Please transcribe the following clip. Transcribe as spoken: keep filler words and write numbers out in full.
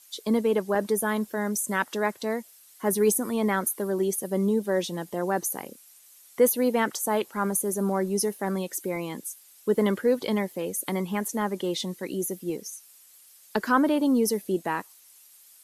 innovative web design firm SnapDirector has recently announced the release of a new version of their website. This revamped site promises a more user-friendly experience, with an improved interface and enhanced navigation for ease of use. Accommodating user feedback,